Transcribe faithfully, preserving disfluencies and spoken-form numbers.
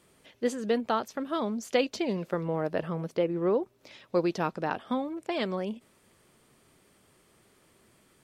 This has been Thoughts from Home. Stay tuned for more of At Home with Debbie Rule, where we talk about home, family,